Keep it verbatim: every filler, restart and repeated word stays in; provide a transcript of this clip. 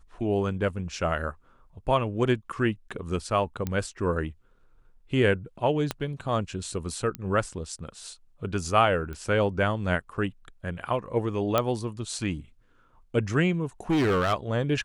pool in Devonshire, upon a wooded creek of the Salcombe estuary, he had always been conscious of a certain restlessness, a desire to sail down that creek and out over the levels of the sea, a dream of queer, outlandish